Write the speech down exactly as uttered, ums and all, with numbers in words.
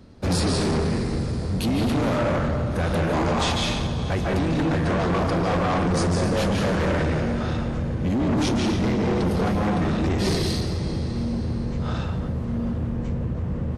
This is give her that watch. I think I draw it around the residential area. You should be able to find this.